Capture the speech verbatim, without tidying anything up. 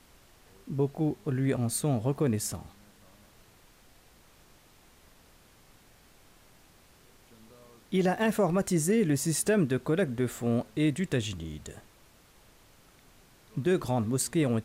Beaucoup lui en sont reconnaissants. Il a informatisé le système de collecte de fonds et du tajnid. Deux grandes mosquées ont